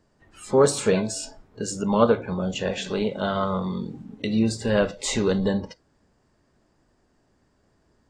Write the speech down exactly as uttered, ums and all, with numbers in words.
four strings. This is the mother Comanche actually. Um, it used to have two, and then